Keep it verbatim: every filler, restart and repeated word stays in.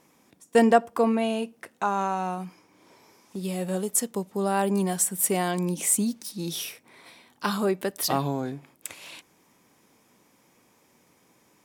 Stand-up komik a je velice populární na sociálních sítích. Ahoj Petře. Ahoj.